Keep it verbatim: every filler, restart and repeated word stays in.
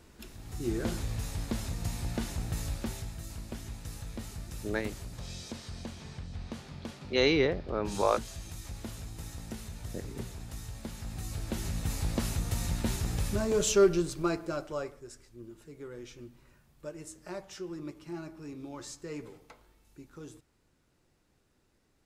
Iya. नहीं. यही है अ, बहुत सही है. Now your surgeons might not like this configuration, but it's actually mechanically more stable because